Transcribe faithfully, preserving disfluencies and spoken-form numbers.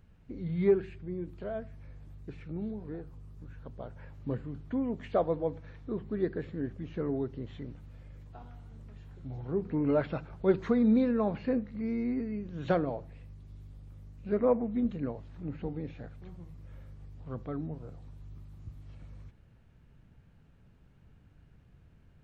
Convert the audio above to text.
E eles que vinham de trás, esses não morreram, os rapazes. Mas tudo o que estava de volta, eu queria que as senhoras vissem o aqui em cima. Morreu tudo, lá está. Olha, foi em mil novecentos e dezanove. dezanove ou vinte e nove, não estou bem certo. Uhum. O rapaz morreu.